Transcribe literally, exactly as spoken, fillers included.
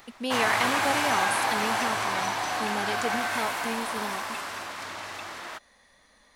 like me or anybody else any happier than that it didn't help things at all.